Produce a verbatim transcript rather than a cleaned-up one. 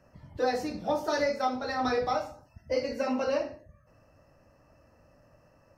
तो ऐसी बहुत सारे एग्जाम्पल है हमारे पास। एक एग्जाम्पल है